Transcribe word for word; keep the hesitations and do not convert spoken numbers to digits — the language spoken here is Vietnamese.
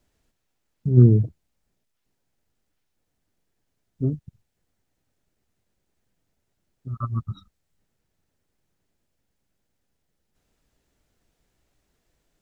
Ừ. Đúng.